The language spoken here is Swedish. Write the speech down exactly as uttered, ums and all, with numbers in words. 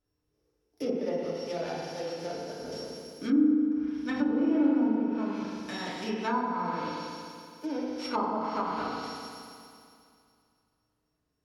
Inte rätt att göra det. Mm. Men så det är någonting som eh, Ida har skapat.